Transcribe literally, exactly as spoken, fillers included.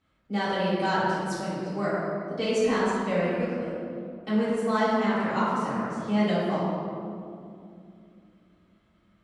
Now that he had gotten into the swing of his work, the days passed very quickly, and with his life after office hours, he had no fault.